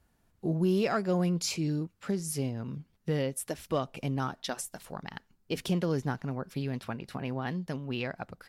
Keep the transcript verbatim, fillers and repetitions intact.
We are going to presume that it's the book and not just the format. If Kindle is not going to work for you in twenty twenty-one, then we are up a creek.